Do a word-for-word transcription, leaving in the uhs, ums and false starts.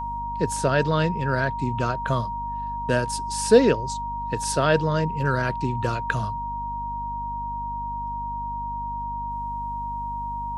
at sideline interactive dot com. That's sales at sideline interactive dot com.